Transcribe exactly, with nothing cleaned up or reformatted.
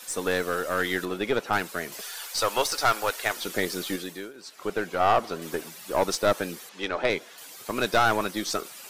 to live or, or a year to live. They give a time frame. So most of the time what campus repatriants usually do is quit their jobs and they, all this stuff and, you know, hey, if I'm going to die, I want to do some,